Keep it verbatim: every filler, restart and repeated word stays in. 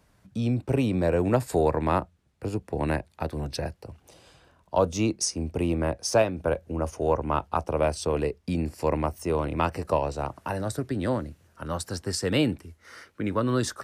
imprimere una forma presuppone ad un oggetto. Oggi si imprime sempre una forma attraverso le informazioni, ma a che cosa? Alle nostre opinioni, alle nostre stesse menti. Quindi quando noi